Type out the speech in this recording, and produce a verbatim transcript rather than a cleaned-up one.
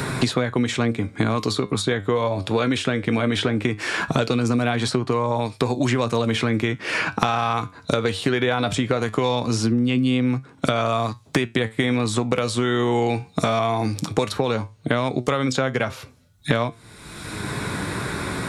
svoje jako myšlenky. Jo? To jsou prostě jako tvoje myšlenky, moje myšlenky, ale to neznamená, že jsou to toho uživatele myšlenky. A ve chvíli, kdy já například jako změním uh, typ, jakým zobrazuju uh, portfolio, jo? Upravím třeba graf, jo?